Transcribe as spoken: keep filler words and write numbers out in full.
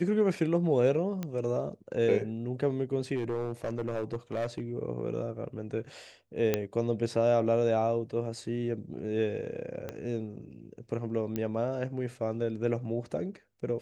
Yo creo que prefiero los modernos, ¿verdad? Eh, Sí. Nunca me considero un fan de los autos clásicos, ¿verdad? Realmente, eh, cuando empecé a hablar de autos así, em, eh, en- por ejemplo, mi mamá es muy fan del- de, los Mustang, pero